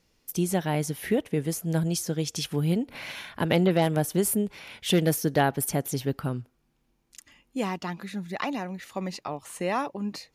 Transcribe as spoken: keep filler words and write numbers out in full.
diese Reise führt. Wir wissen noch nicht so richtig, wohin. Am Ende werden wir es wissen. Schön, dass du da bist. Herzlich willkommen. Ja, danke schön für die Einladung. Ich freue mich auch sehr und